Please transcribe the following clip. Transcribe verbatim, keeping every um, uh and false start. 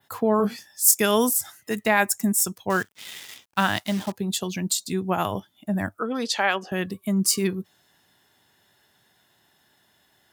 core skills that dads can support uh, in helping children to do well in their early childhood into